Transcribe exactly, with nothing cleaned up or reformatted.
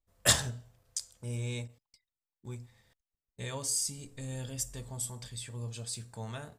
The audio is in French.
Et oui, et aussi euh, rester concentré sur l'objectif commun,